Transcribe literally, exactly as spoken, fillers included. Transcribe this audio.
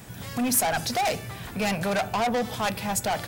when you sign up today. Again, go to audible podcast dot